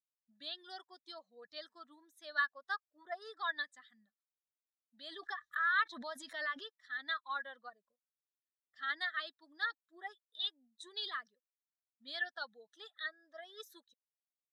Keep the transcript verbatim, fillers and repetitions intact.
बेंगलोरको त्यो होटेलको रुम सेवाको त कुरै गर्न चाहन्न। बेलुका आठ बजीका लागि खाना अर्डर गरेको, खाना आइपुग्न पुरै एक जुनी लाग्यो। मेरो त भोकले आन्द्रै सुक्यो।